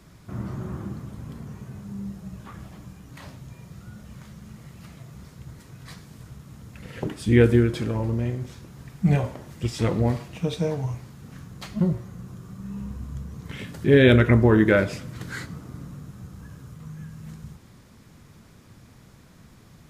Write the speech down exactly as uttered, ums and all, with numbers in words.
So you gotta do it to all the mains? No. Just that one? Just that one. Oh. Yeah, I'm not gonna bore you guys.